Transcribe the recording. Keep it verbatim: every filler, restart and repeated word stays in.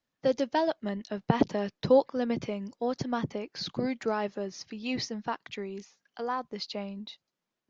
The development of better torque-limiting automatic screwdrivers for use in factories allowed this change.